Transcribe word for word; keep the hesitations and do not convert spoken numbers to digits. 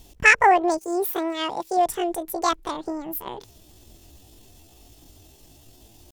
Papa would make you sing out if you attempted to get their he answered.